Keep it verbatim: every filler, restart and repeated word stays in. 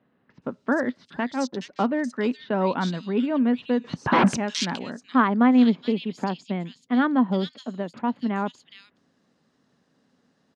But first, check out this other great show on the Radio Misfits Podcast Network. Hi, my name is Stacey Pressman, and I'm the host of the Pressman Hour.